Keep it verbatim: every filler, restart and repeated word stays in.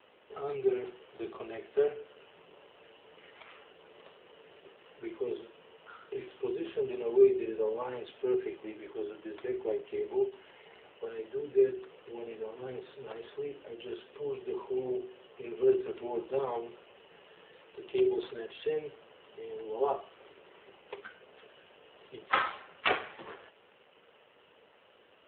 under the connector, because it's positioned in a way that it aligns perfectly because of this backlight cable. When I do that, when it aligns nicely, I just push the whole inverter board down, the cable snaps in, and voila. It's